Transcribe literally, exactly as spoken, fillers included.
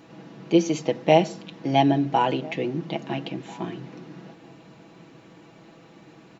This is the best lemon barley drink that I can find.